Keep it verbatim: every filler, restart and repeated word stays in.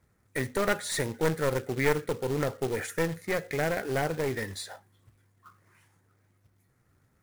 El tórax se encuentra recubierto por una pubescencia clara, larga y densa.